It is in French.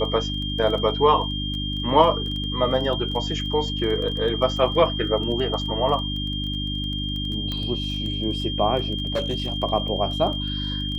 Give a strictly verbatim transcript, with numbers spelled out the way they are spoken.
va passer à l'abattoir, moi, ma manière de penser, je pense qu'elle va savoir qu'elle va mourir à ce moment-là. Je, je sais pas, je peux pas te dire par rapport à ça.